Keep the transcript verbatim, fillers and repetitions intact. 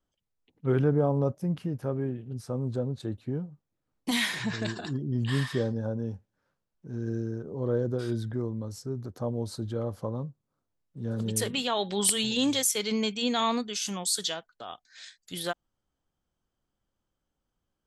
Böyle bir anlattın ki tabii insanın canı çekiyor. Ee, il- İlginç yani hani e, oraya da özgü olması da tam o sıcağı falan. Tabii Yani tabii ya, o buzu o- yiyince serinlediğin anı düşün, o sıcakta. Güzel.